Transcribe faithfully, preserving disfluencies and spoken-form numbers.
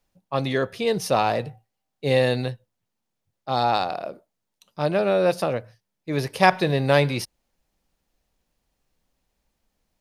on the European side in, uh, uh, no, no, that's not right. He was a captain in ninety-six.